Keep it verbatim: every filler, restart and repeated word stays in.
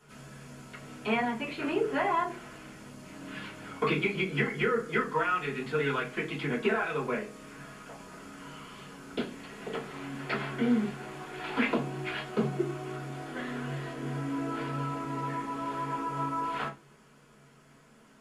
And I think she means that. Okay, you, you, you're, you're, you're grounded until you're like fifty-two. Now get out of the way.